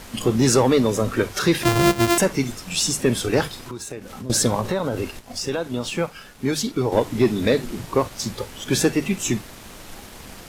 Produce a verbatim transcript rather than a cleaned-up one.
On entre désormais dans un club très fermé de satellites du système solaire qui possède un océan interne avec Encelade bien sûr, mais aussi Europe, Ganymède ou encore Titan. Ce que cette étude suppose.